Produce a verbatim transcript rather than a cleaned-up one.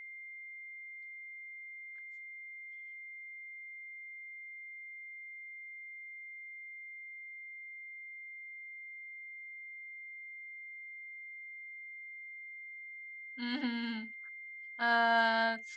嗯哼，呃，